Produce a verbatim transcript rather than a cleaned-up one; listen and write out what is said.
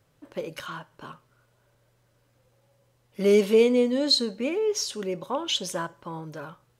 et grappin. Les vénéneuses baies sous les branches appendent.